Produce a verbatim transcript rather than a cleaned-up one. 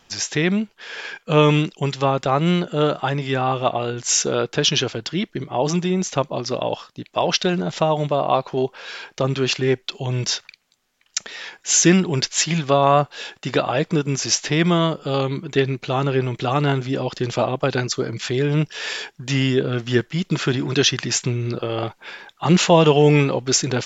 Systemen ähm, und war dann äh, einige Jahre als äh, technischer Vertrieb im Außendienst, habe also auch die Baustellenerfahrung bei Arco dann durchlebt und Sinn und Ziel war, die geeigneten Systeme ähm, den Planerinnen und Planern wie auch den Verarbeitern zu empfehlen, die äh, wir bieten für die unterschiedlichsten äh, Anforderungen, ob es in der